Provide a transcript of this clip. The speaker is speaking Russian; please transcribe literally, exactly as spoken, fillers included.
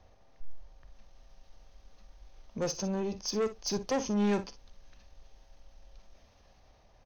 Восстановить цвет. Цветов нет.